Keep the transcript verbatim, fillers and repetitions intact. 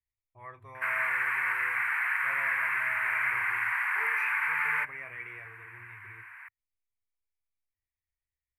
और तो बढ़िया बढ़िया रेडी है उधर घूमने के लिए।